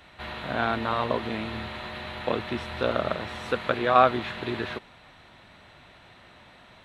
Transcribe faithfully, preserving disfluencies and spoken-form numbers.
naloge in pol tisto se prijaviš, prideš v